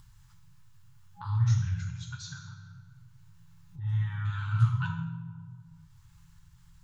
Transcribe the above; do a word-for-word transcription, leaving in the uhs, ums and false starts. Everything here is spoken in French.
Ah oui, je voulais jouer du spatial. Et euh...